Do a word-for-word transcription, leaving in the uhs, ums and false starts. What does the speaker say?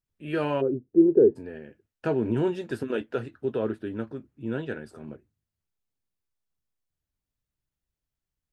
いやー、行ってみたいですね。多分日本人ってそんな行ったことある人いなく、いないんじゃないですか、あんまり。